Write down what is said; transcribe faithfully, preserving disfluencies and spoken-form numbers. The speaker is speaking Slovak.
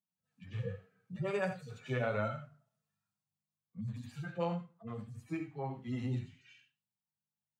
Čiže deliacia čiara medzi svetom a medzi cirkvou je Ježiš.